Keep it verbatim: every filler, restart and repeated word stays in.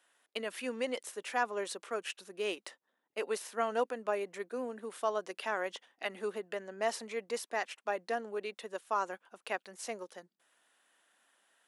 In a few minutes the travelers approached the gate. It was thrown open by a dragoon who followed the carriage, and who had been the messenger dispatched by Dunwoodie to the father of Captain Singleton.